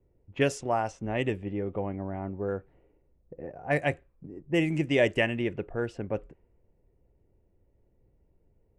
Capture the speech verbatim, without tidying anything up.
just last night a video going around where I, I they didn't give the identity of the person, but